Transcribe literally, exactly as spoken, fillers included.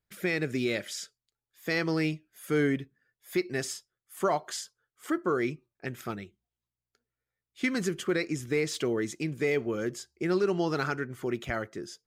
fan of the F's. Family, food, fitness, frocks, frippery, and funny. Humans of Twitter is their stories, in their words, in a little more than one hundred forty characters.